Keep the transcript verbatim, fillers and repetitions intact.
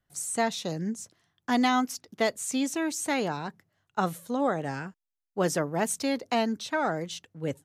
Sessions announced that Cesar Sayoc of Florida was arrested and charged with